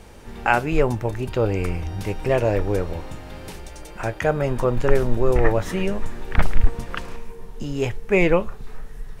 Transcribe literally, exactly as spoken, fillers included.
había un poquito de, de clara de huevo. Acá me encontré un huevo vacío y espero